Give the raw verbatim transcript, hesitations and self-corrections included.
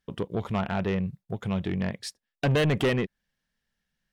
What, do, what can I add in? What can I do next? And then again, it